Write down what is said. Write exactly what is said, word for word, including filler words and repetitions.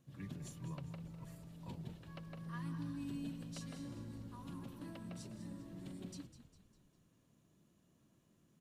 greatest love of all. I believe that you are the future.